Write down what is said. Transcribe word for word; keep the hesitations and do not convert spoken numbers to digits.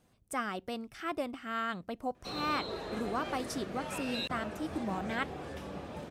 จ่ายเป็นค่าเดินทางไปพบแพทย์หรือว่าไปฉีดวัคซีนตามที่คุณหมอนัด